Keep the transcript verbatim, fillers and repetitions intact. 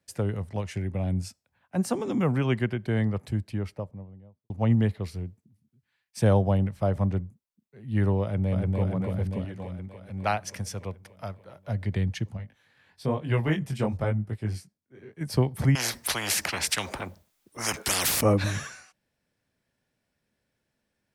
out of luxury brands. And some of them are really good at doing their two-tier stuff and everything else. Winemakers who sell wine at five hundred euro and then, and then one at fifty euro, and, and, and that's considered a, a good entry point. So you're waiting to jump in because it's so please, please, Chris, jump in. The Parfum.